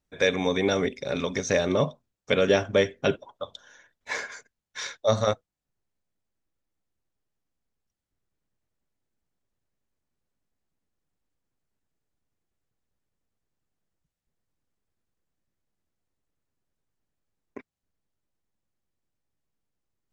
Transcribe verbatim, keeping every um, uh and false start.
termodinámica, lo que sea, ¿no? Pero ya, ve al punto. Ajá.